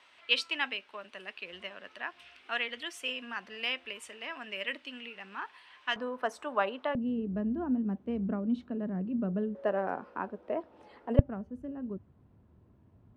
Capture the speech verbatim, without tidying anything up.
ಎಷ್ಟು ದಿನ ಬೇಕು ಅಂತೆಲ್ಲ ಕೇಳಿದೆ ಅವ್ರ ಹತ್ರ. ಅವ್ರು ಹೇಳಿದ್ರು ಸೇಮ್ ಅದರಲ್ಲೇ ಪ್ಲೇಸಲ್ಲೇ ಒಂದು ಎರಡು ತಿಂಗಳು ಇಡಮ್ಮ, ಅದು ಫಸ್ಟು ವೈಟಾಗಿ ಬಂದು ಆಮೇಲೆ ಮತ್ತೆ ಬ್ರೌನಿಷ್ ಕಲರ್ ಆಗಿ ಬಬಲ್ ಥರ ಆಗುತ್ತೆ. ಅಂದರೆ ಪ್ರಾಸೆಸ್ ಎಲ್ಲ ಗೊತ್ತು